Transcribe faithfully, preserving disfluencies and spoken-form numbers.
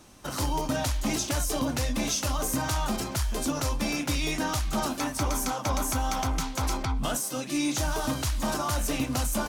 خوبه هیچ کس رو نمیشناسم، تو رو میبینم قهر تو سواسم، مست و گیجم منو از این مسئله